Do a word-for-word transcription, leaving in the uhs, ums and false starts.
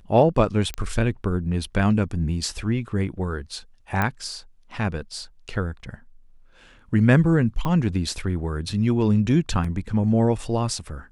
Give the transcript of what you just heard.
All Butler's prophetic burden is bound up in these three great words: acts, habits, character. Remember and ponder these three words, and you will in due time become a moral philosopher.